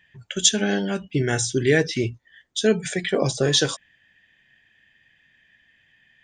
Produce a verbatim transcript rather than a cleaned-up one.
تو چرا اینقدر بی‌مسئولیتی؟ چرا به فکر آسایش خ...